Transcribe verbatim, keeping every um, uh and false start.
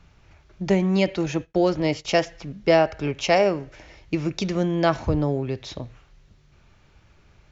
Да нет, уже поздно, я сейчас тебя отключаю и выкидываю нахуй на улицу.